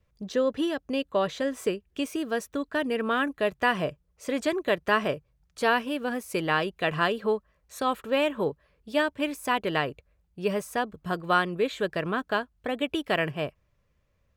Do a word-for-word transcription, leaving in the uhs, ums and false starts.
जो भी अपने कौशल से किसी वस्तु का निर्माण करता है, सृजन करता है, चाहे वह सिलाई कढ़ाई हो, सॉफ़्टवेयर हो या फिर सैटेलाइट, यह सब भगवान विश्वकर्मा का प्रगटीकरण है।